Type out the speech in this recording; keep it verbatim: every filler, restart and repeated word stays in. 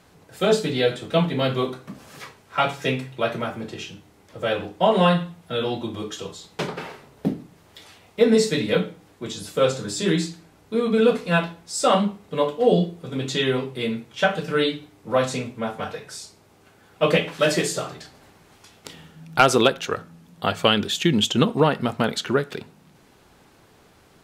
the first video to accompany my book, How to Think Like a Mathematician, available online and at all good bookstores. In this video, which is the first of a series, we will be looking at some, but not all, of the material in Chapter three, Writing Mathematics. Okay, let's get started. As a lecturer, I find that students do not write mathematics correctly.